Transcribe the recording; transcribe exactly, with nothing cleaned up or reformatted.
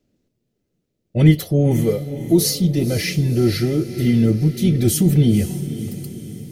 On y trouve aussi des machines de jeux et une boutique de souvenirs.